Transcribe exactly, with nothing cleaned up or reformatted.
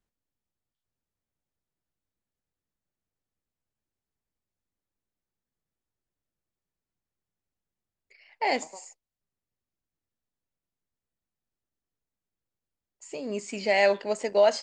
É, s- sim, e se já é o que você gosta,